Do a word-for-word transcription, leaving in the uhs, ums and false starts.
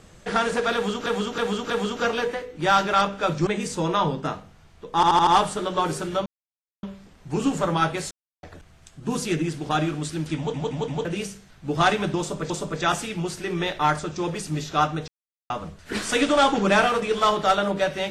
खाने से पहले वुजू कर वुजू कर वुजू कर वुजू कर लेते, या अगर आपका जो में ही सोना होता तो आप सल्लल्लाहु अलैहि वसल्लम वुजू फरमा के सोया कर। दूसरी हदीस बुखारी और मुस्लिम की हदीस, बुखारी में दो सौ पचासी, मुस्लिम में आठ सौ चौबीस, मिशकात में सैयदुना अबू हुरैरा रज़ियल्लाहु ताला अन्हु कहते हैं